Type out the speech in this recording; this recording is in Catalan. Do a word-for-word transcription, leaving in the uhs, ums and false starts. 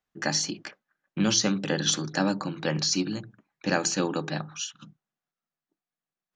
El cacic no sempre resultava comprensible per als europeus.